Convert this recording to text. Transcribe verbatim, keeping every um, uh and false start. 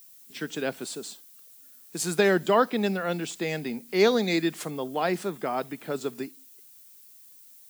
Church at Ephesus. It says, they are darkened in their understanding, alienated from the life of God because of the